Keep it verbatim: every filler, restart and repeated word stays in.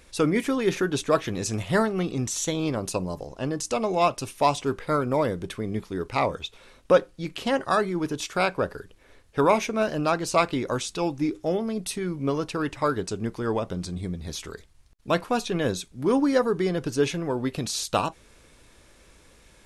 So mutually assured destruction is inherently insane on some level, and it's done a lot to foster paranoia between nuclear powers. But you can't argue with its track record. Hiroshima and Nagasaki are still the only two military targets of nuclear weapons in human history. My question is, will we ever be in a position where we can stop